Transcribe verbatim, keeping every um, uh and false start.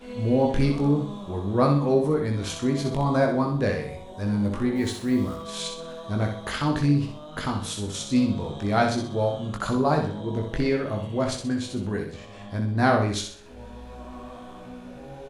More people were run over in the streets upon that one day than in the previous three months, and a county council steamboat, the Isaac Walton, collided with a pier of Westminster Bridge and narrowly